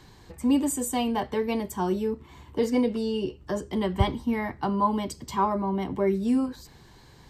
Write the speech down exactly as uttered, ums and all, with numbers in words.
To me, this is saying that they're going to tell you there's going to be a, an event here, a moment, a tower moment, where you